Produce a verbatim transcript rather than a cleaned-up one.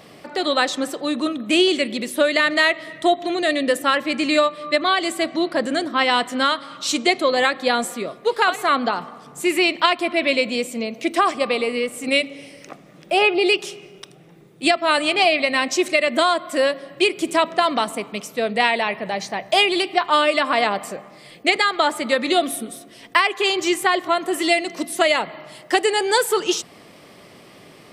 dolaşması uygun değildir gibi söylemler toplumun önünde sarf ediliyor ve maalesef bu kadının hayatına şiddet olarak yansıyor. Bu kapsamda sizin A K P Belediyesi'nin, Kütahya Belediyesi'nin evlilik yapan, yeni evlenen çiftlere dağıttığı bir kitaptan bahsetmek istiyorum değerli arkadaşlar. Evlilik ve aile hayatı. Neden bahsediyor biliyor musunuz? Erkeğin cinsel fantazilerini kutsayan, kadının nasıl iş